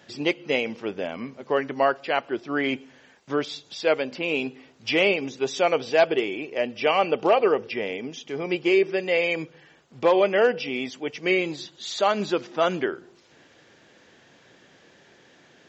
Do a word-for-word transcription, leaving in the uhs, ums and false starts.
his nickname for them. According to Mark chapter three, verse seventeen, James, the son of Zebedee, and John, the brother of James, to whom he gave the name Boanerges, which means sons of thunder.